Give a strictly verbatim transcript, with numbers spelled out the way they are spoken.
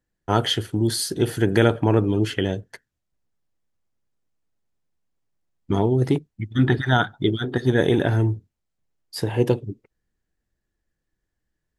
معكش فلوس، افرض جالك مرض ملوش علاج. ما هو دي، يبقى انت كده يبقى انت كده ايه الاهم؟ صحتك.